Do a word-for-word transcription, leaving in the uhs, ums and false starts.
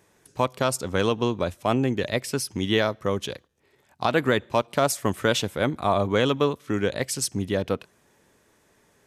Podcast available by funding the Access Media project. Other great podcasts from Fresh F M are available through the access media dot